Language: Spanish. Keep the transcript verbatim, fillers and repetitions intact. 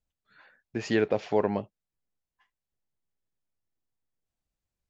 de cierta forma.